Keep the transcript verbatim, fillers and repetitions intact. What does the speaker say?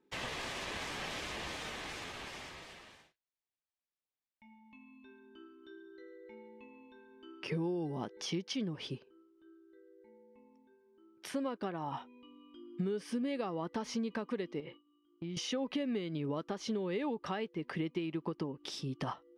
今日は父の日。妻から娘が私に隠れて一生懸命に私の絵を描いてくれていることを聞いた。